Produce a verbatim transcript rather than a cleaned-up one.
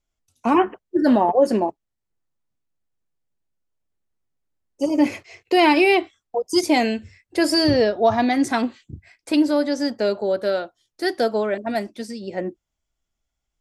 啊？为什么？为什么？对对对，对啊，因为我之前就是我还蛮常听说，就是德国的，就是德国人他们就是以很